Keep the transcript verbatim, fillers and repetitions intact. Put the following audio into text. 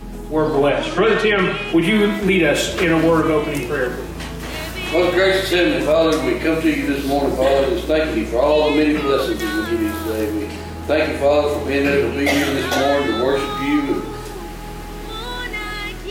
We're blessed. Brother Tim, would you lead us in a word of opening prayer, please? Most gracious Heavenly Father, we come to you this morning, Father, just thanking you for all the many blessings that we give you today. We thank you, Father, for being able to be here this morning to worship you.